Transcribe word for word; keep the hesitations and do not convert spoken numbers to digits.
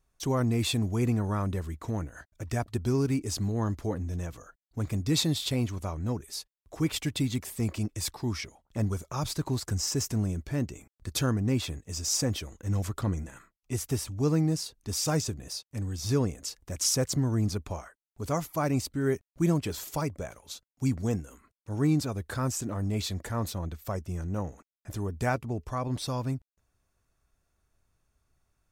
To our nation waiting around every corner, adaptability is more important than ever. When conditions change without notice, quick strategic thinking is crucial. And with obstacles consistently impending, determination is essential in overcoming them. It's this willingness, decisiveness, and resilience that sets Marines apart. With our fighting spirit, we don't just fight battles, we win them. Marines are the constant our nation counts on to fight the unknown. And through adaptable problem solving,